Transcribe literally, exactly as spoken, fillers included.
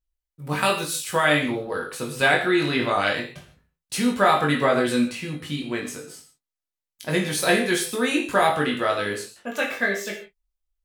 how this triangle works of Zachary Levi, two Property Brothers, and two Pete Wentzes. I think there's I think there's three Property Brothers. That's a curse to